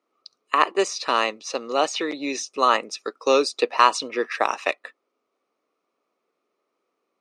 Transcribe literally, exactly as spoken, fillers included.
At this time, some lesser-used lines were closed to passenger traffic.